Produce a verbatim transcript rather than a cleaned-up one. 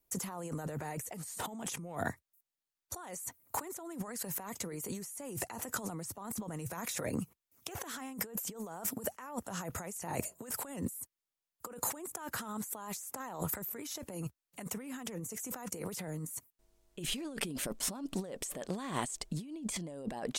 Italian leather bags, and so much more. Plus, Quince only works with factories that use safe, ethical, and responsible manufacturing. Get the high-end goods you'll love without the high price tag with Quince. Go to quince.com slash style for free shipping and three sixty-five day returns. If you're looking for plump lips that last, you need to know about